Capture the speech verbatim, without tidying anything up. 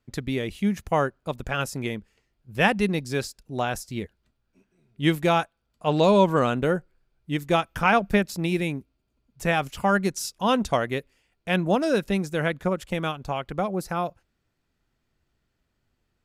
to be a huge part of the passing game. That didn't exist last year. You've got a low over-under. You've got Kyle Pitts needing to have targets on target. And one of the things their head coach came out and talked about was how